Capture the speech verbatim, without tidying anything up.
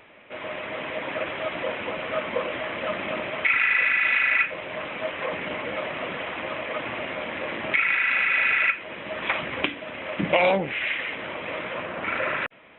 Oh.